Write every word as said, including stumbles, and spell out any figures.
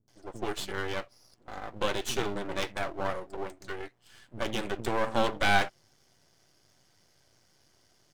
in the force area, uh, but it should eliminate that water going through. Again, the door hold back